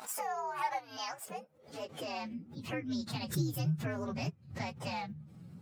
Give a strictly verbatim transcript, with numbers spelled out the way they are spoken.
So, I have an announcement that um, you've heard me kind of teasing for a little bit, but um,